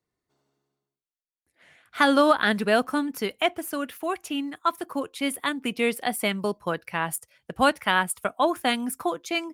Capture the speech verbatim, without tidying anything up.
Hello and welcome to episode fourteen of the Coaches and Leaders Assemble podcast, the podcast for all things coaching,